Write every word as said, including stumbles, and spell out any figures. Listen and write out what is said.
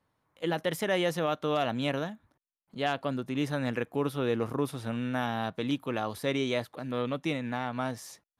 En la tercera ya se va todo a la mierda. Ya cuando utilizan el recurso de los rusos en una película o serie, ya es cuando no tienen nada más